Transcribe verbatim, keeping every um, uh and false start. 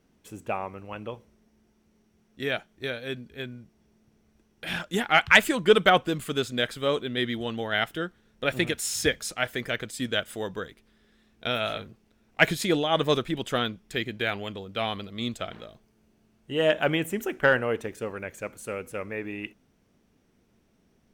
This is Dom and Wendell. Yeah, yeah, and and yeah, I, I feel good about them for this next vote and maybe one more after. But I think mm-hmm. at six, I think I could see that for a break. Uh, I could see a lot of other people try and take it down, Wendell and Dom, in the meantime, though. Yeah, I mean, it seems like Paranoia takes over next episode, so maybe